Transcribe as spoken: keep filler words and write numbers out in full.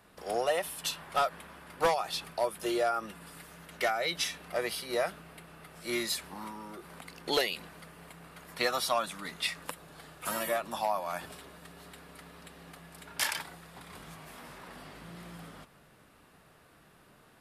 left, uh, right of the um, gauge over here is lean. The other side is rich. I'm going to go out on the highway.